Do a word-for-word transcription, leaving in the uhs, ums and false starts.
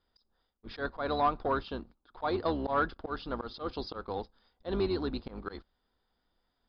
We share quite a long portion, quite a large portion of our social circles, and immediately became great friends.